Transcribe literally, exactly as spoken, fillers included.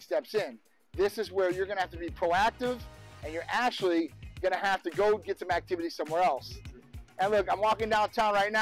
steps in. This is where you're going to have to be proactive, and you're actually going to have to go get some activity somewhere else. And look, I'm walking downtown right now.